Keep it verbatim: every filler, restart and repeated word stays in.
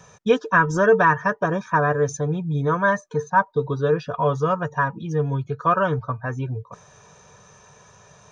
یک ابزار برحد برای خبررسانی بینام است که ثبت و گزارش آزار و تبعیض محیط کار را امکان پذیر می‌کند.